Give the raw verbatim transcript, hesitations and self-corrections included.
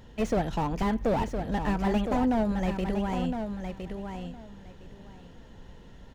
ในส่วนของการตรวจมะเร็งเต้านมอะไรไปด้วย